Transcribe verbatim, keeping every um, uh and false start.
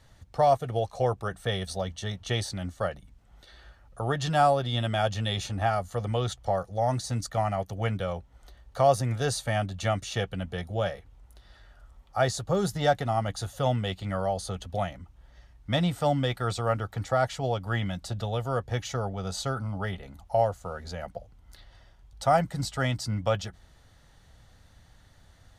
profitable corporate faves like J- Jason and Freddy. Originality and imagination have, for the most part, long since gone out the window, causing this fan to jump ship in a big way. I suppose the economics of filmmaking are also to blame. Many filmmakers are under contractual agreement to deliver a picture with a certain rating, R for example. Time constraints and budget